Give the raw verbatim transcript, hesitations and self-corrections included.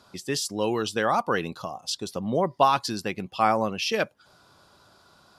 this lowers their operating costs because the more boxes they can pile on a ship,